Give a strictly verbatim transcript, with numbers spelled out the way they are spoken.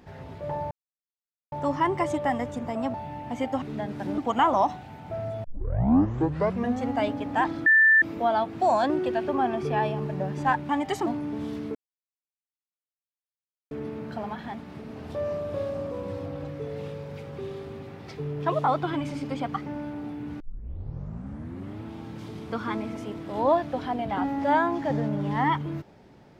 Tuhan kasih tanda cintanya, kasih Tuhan dan sempurna loh. Tetap mencintai kita, walaupun kita tuh manusia yang berdosa. Tuhan itu semua kelemahan. Kamu tahu Tuhan Yesus itu siapa? Tuhan Yesus itu Tuhan yang datang ke dunia